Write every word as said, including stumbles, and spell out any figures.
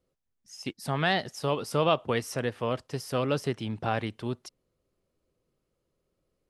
Sì, secondo me So- Sova può essere forte solo se ti impari tutti.